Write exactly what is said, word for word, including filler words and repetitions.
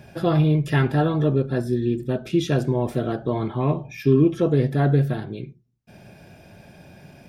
خواهیم کمتر آن را بپذیرید و پیش از موافقت با آنها شروط را بهتر بفهمیم.